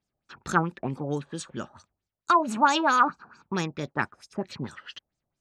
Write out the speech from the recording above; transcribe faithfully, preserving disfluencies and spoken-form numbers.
prangt ein großes Loch. »Auweia«, meint der Dachs zerknirscht.